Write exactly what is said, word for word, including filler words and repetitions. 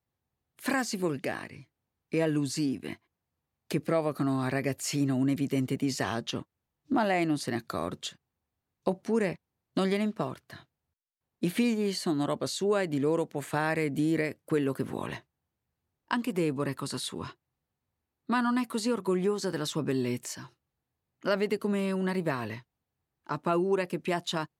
Frasi volgari e allusive che provocano al ragazzino un evidente disagio, ma lei non se ne accorge. Oppure non gliene importa. I figli sono roba sua e di loro può fare e dire quello che vuole. Anche Deborah è cosa sua. Ma non è così orgogliosa della sua bellezza. La vede come una rivale. Ha paura che piaccia